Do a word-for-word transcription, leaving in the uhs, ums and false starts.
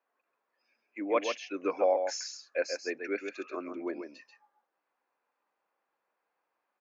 He watched the hawks as they drifted on the wind.